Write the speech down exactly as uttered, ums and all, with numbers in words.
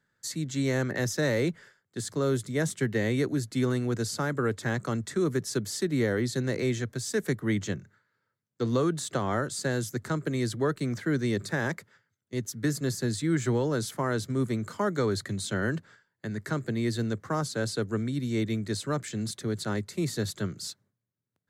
C G M S A disclosed yesterday it was dealing with a cyber attack on two of its subsidiaries in the Asia-Pacific region. The Lodestar says the company is working through the attack. It's business as usual as far as moving cargo is concerned, and the company is in the process of remediating disruptions to its I T systems.